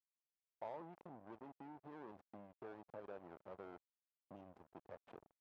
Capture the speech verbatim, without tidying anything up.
all you can really do here is be very tight on your other means of detection.